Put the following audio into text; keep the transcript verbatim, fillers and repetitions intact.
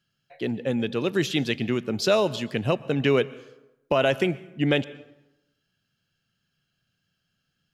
and, and the delivery streams, they can do it themselves. You can help them do it. But I think you mentioned